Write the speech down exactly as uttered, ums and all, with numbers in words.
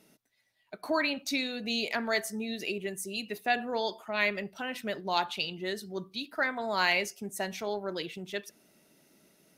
According to the Emirates news agency, the federal crime and punishment law changes will decriminalize consensual relationships